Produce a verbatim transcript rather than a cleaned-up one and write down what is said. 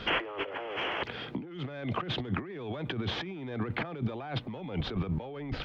Newsman Chris McGreal went to the scene and recounted the last moments of the Boeing